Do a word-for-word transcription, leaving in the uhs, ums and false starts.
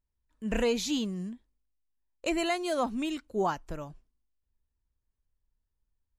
Regine es del año dos mil cuatro.